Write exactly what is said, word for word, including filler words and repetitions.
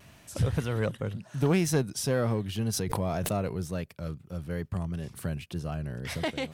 It was a real person. The way he said Sarah Hogue je ne sais quoi, I thought it was like a, a very prominent French designer or something.